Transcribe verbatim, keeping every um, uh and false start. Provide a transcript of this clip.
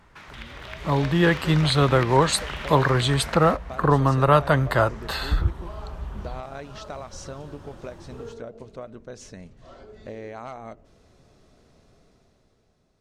El dia quinze d'agost el registre romandrà tancat. Da instalação do Complexo Industrial e Portuário do Pecém. É, a